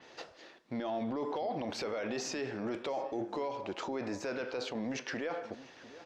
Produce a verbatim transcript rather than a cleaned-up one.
mais en bloquant, donc ça va laisser le temps au corps de trouver des adaptations musculaires pour